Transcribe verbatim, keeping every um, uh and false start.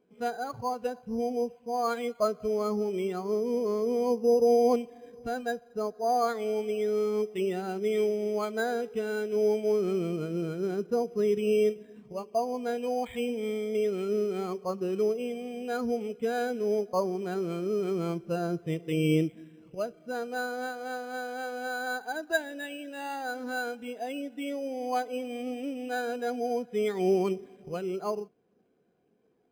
فأخذتهم الصاعقة وهم ينظرون فما استطاعوا من قيام وما كانوا منتصرين وقوم نوح من قبل إنهم كانوا قوما فاسقين والسماء بنيناها بأيد وإنا لموسعون والأرض